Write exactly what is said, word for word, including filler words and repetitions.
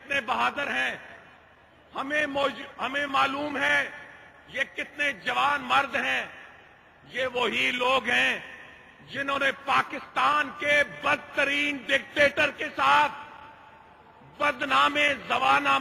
कितने बहादुर हैं, हमें हमें मालूम है ये कितने जवान मर्द हैं। ये वही लोग हैं जिन्होंने पाकिस्तान के बदतरीन डिक्टेटर के साथ बदनामे जवाना